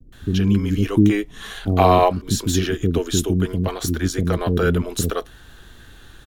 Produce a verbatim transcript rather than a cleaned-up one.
vyjádřenými výroky a myslím si, že i to vystoupení pana Strizika na té demonstraci